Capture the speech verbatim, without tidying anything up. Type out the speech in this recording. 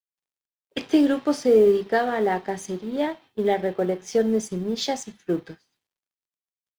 Este grupo se dedicaba a la cacería y la recolección de semillas y frutos.